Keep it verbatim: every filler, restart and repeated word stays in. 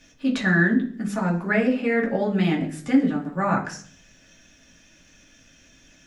He turned and saw a gray-haired old man extended on the rocks.